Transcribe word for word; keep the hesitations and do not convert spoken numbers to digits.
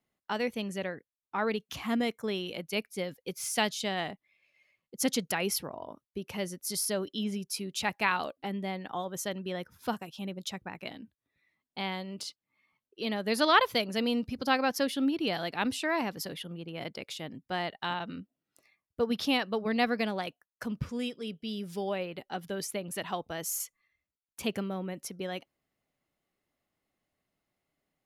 other things that are already chemically addictive, it's such a it's such a dice roll because it's just so easy to check out and then all of a sudden be like, fuck, I can't even check back in. And, you know, there's a lot of things. I mean, people talk about social media. Like, I'm sure I have a social media addiction, but um, but we can't, but we're never going to like completely be void of those things that help us take a moment to be like,